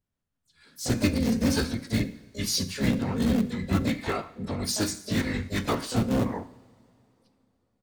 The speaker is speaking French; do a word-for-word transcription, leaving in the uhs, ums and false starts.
Cette église désaffectée est située dans l'île du Dodeka, dans le Sestiere di Torsoduro.